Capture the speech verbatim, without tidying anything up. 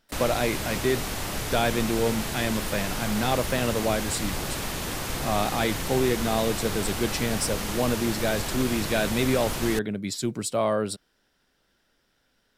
but I, I did dive into them. I am a fan. I'm not a fan of the wide receivers. Uh, I fully acknowledge that there's a good chance that one of these guys, two of these guys, maybe all three are going to be superstars.